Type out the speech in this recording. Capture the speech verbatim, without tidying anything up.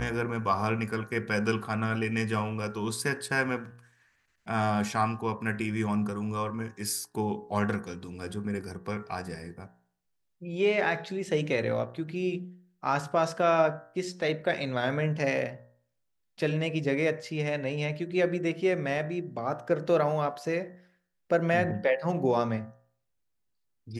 अगर मैं बाहर निकल के पैदल खाना लेने जाऊंगा तो उससे अच्छा है मैं आ, शाम को अपना टीवी ऑन करूंगा और मैं इसको ऑर्डर कर दूंगा जो मेरे घर पर आ जाएगा। ये एक्चुअली सही कह रहे हो आप, क्योंकि आसपास का किस टाइप का एनवायरनमेंट है, चलने की जगह अच्छी है नहीं है। क्योंकि अभी देखिए मैं भी बात कर तो रहा हूँ आपसे, पर मैं हम्म। बैठा हूँ गोवा में। जी